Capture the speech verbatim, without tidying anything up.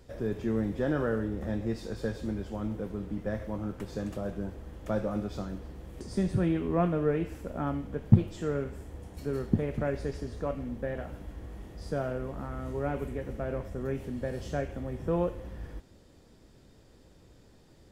During January, and his assessment is one that will be backed one hundred percent by the by the undersigned. Since we were on the reef, um, the picture of the repair process has gotten better, so uh, we're able to get the boat off the reef in better shape than we thought.